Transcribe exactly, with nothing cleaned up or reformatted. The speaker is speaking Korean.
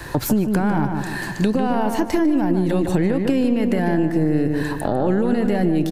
없으니까 누가 사퇴아님 아닌 이런 권력 게임에 대한 그 언론에 대한 얘기